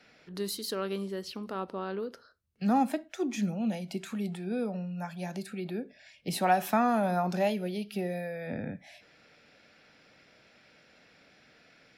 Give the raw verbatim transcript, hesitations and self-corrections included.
dessus sur l'organisation par rapport à l'autre? Non, en fait, tout du long, on a été tous les deux, on a regardé tous les deux. Et sur la fin, euh, Andrea, il voyait que...